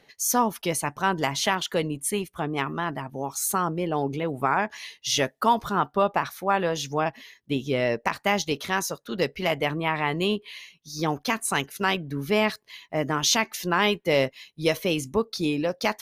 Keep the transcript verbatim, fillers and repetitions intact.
Sauf que ça prend de la charge cognitive, premièrement, d'avoir cent mille onglets ouverts. Je comprends pas parfois, là, je vois des euh, partages d'écran, surtout depuis la dernière année. Ils ont quatre cinq fenêtres d'ouvertes. Euh, dans chaque fenêtre, euh, il y a Facebook qui est là, quatre